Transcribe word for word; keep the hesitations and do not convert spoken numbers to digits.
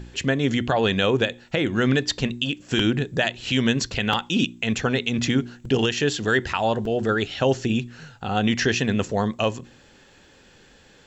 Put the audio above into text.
which many of you probably know that, hey, ruminants can eat food that humans cannot eat and turn it into delicious, very palatable, very healthy uh, nutrition in the form of